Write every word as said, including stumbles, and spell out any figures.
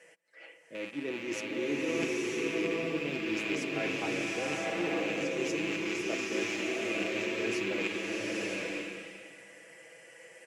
Uh, given this behavior, is described by Alberti, specifically established in the